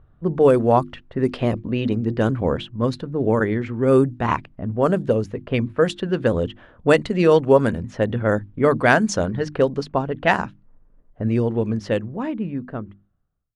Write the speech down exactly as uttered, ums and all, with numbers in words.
The boy walked to the camp leading the dun horse. Most of the warriors rode back, and one of those that came first to the village went to the old woman and said to her, "Your grandson has killed the spotted calf." And the old woman said, "Why do you come